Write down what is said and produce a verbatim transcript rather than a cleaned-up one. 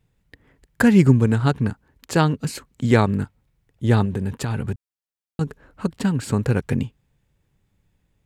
ꯀꯔꯤꯒꯨꯝꯕ ꯅꯍꯥꯛꯅ ꯆꯥꯡ ꯑꯁꯨꯛ ꯌꯥꯝꯅ ꯌꯥꯝꯗꯅ ꯆꯥꯔꯕꯗꯤ ꯅꯍꯥꯛ ꯍꯛꯆꯥꯡ ꯁꯣꯟꯊꯔꯛꯀꯅꯤ꯫